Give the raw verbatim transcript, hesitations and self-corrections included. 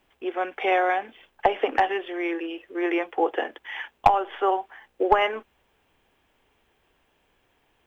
even parents. I think that is really, really important. Also, when